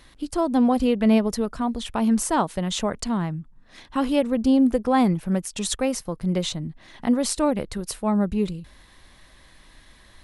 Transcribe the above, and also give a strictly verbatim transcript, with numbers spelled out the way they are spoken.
He told them what he had been able to accomplish by himself in a short time, how he had redeemed the glen from its disgraceful condition and restored it to its former beauty.